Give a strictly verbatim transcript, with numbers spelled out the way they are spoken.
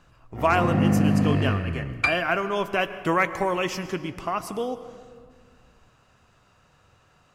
violent incidents go down. Again, I, I don't know if that direct correlation could be possible,